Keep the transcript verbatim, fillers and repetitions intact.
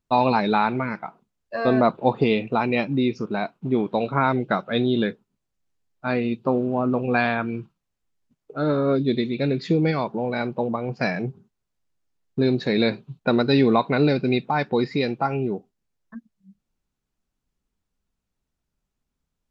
ลองหลายร้านมากอ่ะจนแบบเออโอเคร้านเนี้ยดีสุดแล้วอยู่ตรงข้ามกับไอ้นี่เลยไอ้ตัวโรงแรมเอออยู่ดีๆก็นึกชื่อไม่ออกโรงแรมตรงบางแสนลืมเฉยเลยแต่มันจะอยู่ล็อกนั้นเลยจะมีป้ายโป๊ยเซียนตั้งอยู่